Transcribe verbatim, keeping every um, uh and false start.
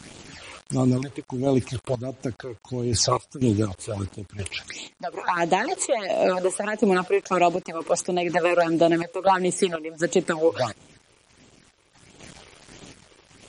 na analitiku velikih podataka koji je sastavni deo cele te priče. Dobro, a da li će, da se vratimo na priču o robotima, pošto negde verujem da nam je to glavni sinonim za čitavu